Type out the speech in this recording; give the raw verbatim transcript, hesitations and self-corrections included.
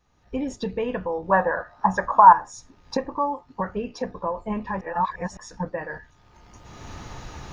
It is debatable whether, as a class, typical or atypical antipsychotics are better.